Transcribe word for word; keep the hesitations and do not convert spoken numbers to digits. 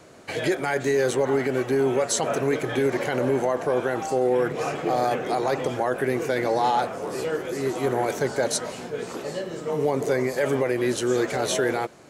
Getting ideas, what are we going to do, what's something we can do to kind of move our program forward. Uh, I like the marketing thing a lot. You know, I think that's one thing everybody needs to really concentrate on.